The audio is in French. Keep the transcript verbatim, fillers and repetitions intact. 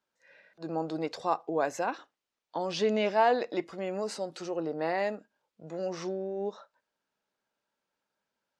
de m'en donner trois au hasard. En général, les premiers mots sont toujours les mêmes. Bonjour,